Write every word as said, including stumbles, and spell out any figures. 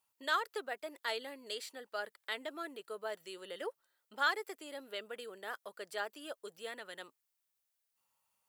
North button island national park Andaman Nicobar దీవులలో భారత తీరం వెంబడి ఉన్న ఒక జాతీయ ఉద్యానవనం.